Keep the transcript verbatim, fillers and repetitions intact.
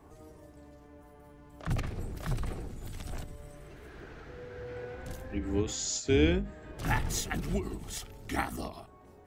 E você? Bats and wolves gather.